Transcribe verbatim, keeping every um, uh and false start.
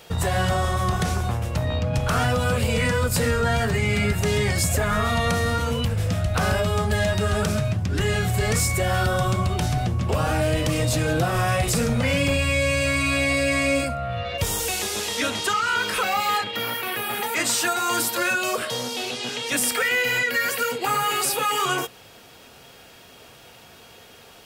Down, I will heal till I leave this town. I will never live this down. Why did you lie to me? Your dark heart, it shows through. Your scream as the walls fall apart.